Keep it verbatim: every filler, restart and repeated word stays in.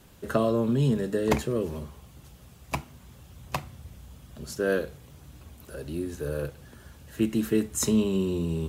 They call on me in the day of trouble. What's that? I'd use that. fifty fifteen.